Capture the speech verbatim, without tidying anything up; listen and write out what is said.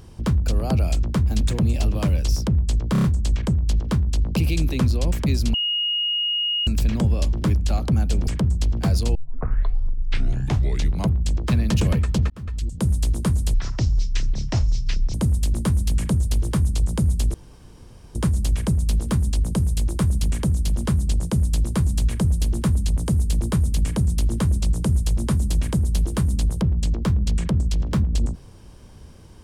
Carrara and Tony Alvarez. Kicking things off is and Finova with Dark Matter. As always, turn the volume up and enjoy.